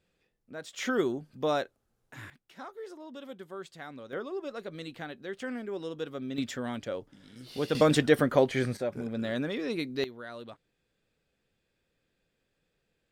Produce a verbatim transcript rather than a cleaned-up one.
That's true, but Calgary's a little bit of a diverse town, though. They're a little bit like a mini kind of. They're turning into a little bit of a mini Toronto, with a bunch of different cultures and stuff moving there, and then maybe they they rally behind.